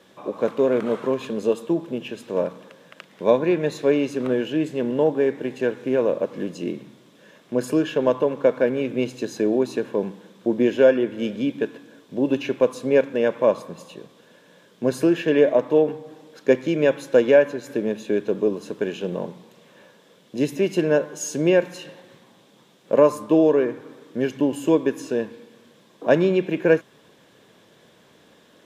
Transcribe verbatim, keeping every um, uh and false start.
у которой мы просим заступничества, во время своей земной жизни многое претерпела от людей. Мы слышим о том, как они вместе с Иосифом убежали в Египет, будучи под смертной опасностью. Мы слышали о том, с какими обстоятельствами все это было сопряжено. Действительно, смерть, раздоры, междоусобицы, они не прекратились.